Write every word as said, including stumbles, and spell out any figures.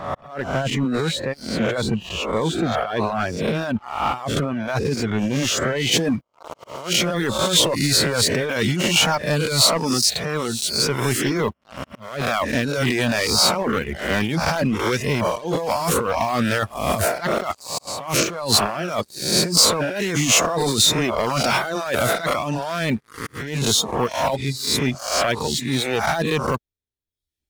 University suggests posted guidelines and optimum methods of administration. Once you have your personal E C S data, you can shop Endo supplements tailored specifically for you. Right now, EndoDNA is celebrating a new patent with a BOGO offer on their Effecta soft gels lineup. Since so many of you struggle with sleep, I want to highlight Effecta Unwind, created to support healthy sleep cycles using a patented